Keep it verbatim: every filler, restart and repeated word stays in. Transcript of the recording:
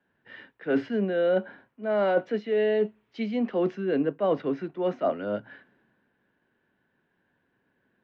可是呢，那这些基金投资人的报酬是多少呢？